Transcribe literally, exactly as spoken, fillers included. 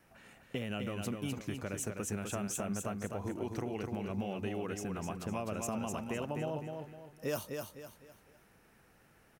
en av dem som inte lyckades sätta sina chanser med tanke på hur otroligt många mål de gjorde i sina matcher. Var det sammanlagt elva mål? Ja, ja.